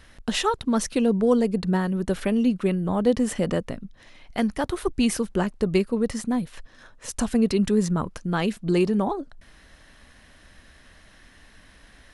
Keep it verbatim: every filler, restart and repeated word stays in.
A short, muscular, bow-legged man with a friendly grin nodded his head at them and cut off a piece of black tobacco with his knife, stuffing it into his mouth, knife, blade and all.